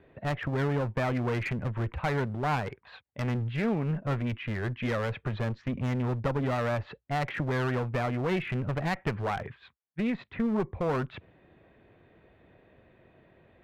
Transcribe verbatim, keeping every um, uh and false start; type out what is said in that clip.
Actuarial Valuation of Retired Lives. And in June of each year, G R S presents the annual W R S Actuarial Valuation of Active Lives. These two reports